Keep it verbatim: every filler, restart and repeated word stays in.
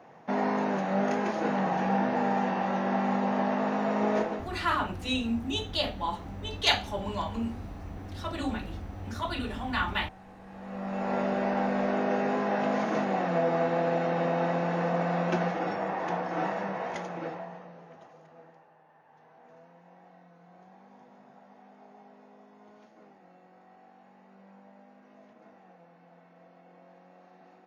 กูถามจริงนี่เก็บเหรอนี่เก็บของมึงเหรอมึงเข้าไปดูใหม่ดิมึงเข้าไปดูในห้องน้ำใหม่